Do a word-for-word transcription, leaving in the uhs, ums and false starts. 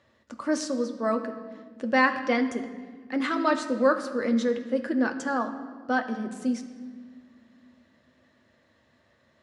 The crystal was broken, the back dented, and how much the works were injured they could not tell, but it had ceased.